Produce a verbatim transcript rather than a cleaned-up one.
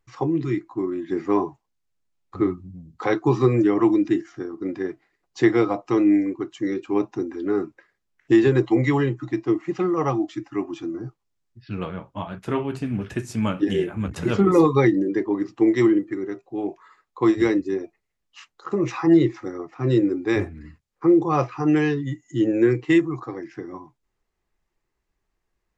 섬도 있고 이래서 그 음, 갈 곳은 여러 군데 있어요. 근데 제가 갔던 곳 중에 좋았던 데는 예전에 동계올림픽 했던 휘슬러라고 혹시 들어보셨나요? 있을러요? 아, 들어보진 못했지만, 예, 예, 한번 찾아보겠습니다. 휘슬러가 있는데 거기서 동계올림픽을 했고 거기가 네. 이제 큰 산이 있어요. 산이 있는데 음, 산과 산을 이- 잇는 케이블카가 있어요.